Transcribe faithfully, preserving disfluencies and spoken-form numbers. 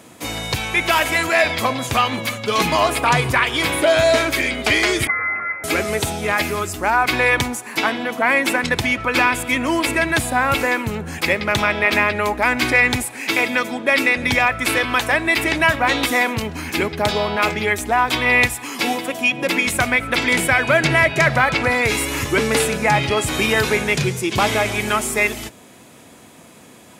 Because your wealth comes from the Most High Jah himself in Jesus. When me see all those problems and the cries and the people asking who's gonna solve them, them a man and I no conscience. Head no good and then the artist them must anything around them. Look around a beer slackness. Who for keep the peace and make the place a run like a rat race. When me see all just beer iniquity, but I innocent.